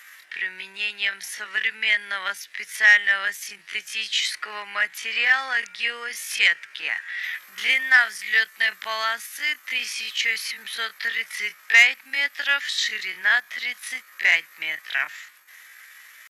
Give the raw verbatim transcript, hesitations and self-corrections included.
Применением современного специального синтетического материала геосетки. Длина взлетной полосы тысяча семьсот тридцать пять метров, ширина тридцать пять метров.